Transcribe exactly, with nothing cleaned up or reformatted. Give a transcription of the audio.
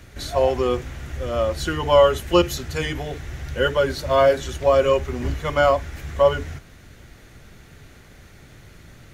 all the uh, cereal bars, flips the table, everybody's eyes just wide open, and we come out probably